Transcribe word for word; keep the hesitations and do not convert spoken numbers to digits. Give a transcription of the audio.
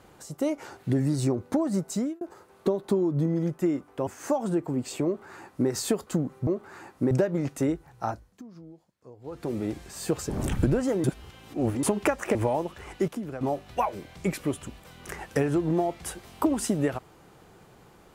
de vision positive, tantôt d'humilité, de force de conviction, mais surtout bon, mais d'habileté à toujours retomber sur ses pieds. Le deuxième sont quatre cas à vendre et qui vraiment waouh explosent tout. Elles augmentent considérablement